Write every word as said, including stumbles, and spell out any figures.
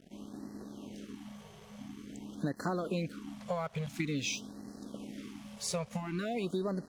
the color ink all up in finish. So for now, if we want to